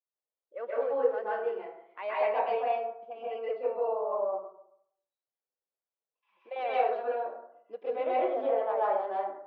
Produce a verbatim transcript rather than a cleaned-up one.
Eu fui, eu fui sozinha. Aí eu Aí acabei conhecendo, tipo... Meu, tipo, no primeiro dia, na verdade, né?